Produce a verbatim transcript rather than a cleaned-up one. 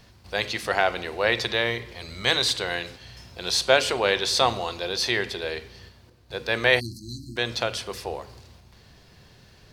Thank you for having your way today and ministering in a special way to someone that is here today that they may have been touched before.